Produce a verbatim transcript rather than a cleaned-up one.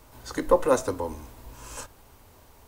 Es gibt auch Pflasterbomben.